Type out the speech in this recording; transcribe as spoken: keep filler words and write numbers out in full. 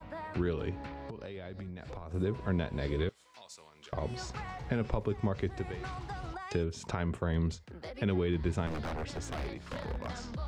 really. Will A I be net positive or net negative? Also on jobs. And a public market debate, time frames, and a way to design a better society for all of us.